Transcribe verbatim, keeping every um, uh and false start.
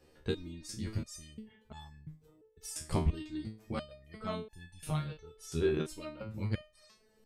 That means you can see um, it's completely random. You can't define it. It's, uh, it's random. Okay.